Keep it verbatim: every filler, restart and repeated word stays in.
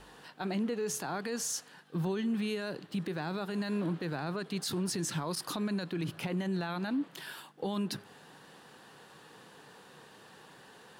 Am Ende des Tages wollen wir die Bewerberinnen und Bewerber, die zu uns ins Haus kommen, natürlich kennenlernen und